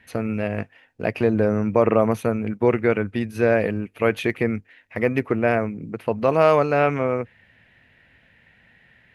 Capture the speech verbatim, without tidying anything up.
مثلا آه، الاكل اللي من بره، مثلا البرجر، البيتزا، الفرايد تشيكن، الحاجات دي كلها بتفضلها ولا ما؟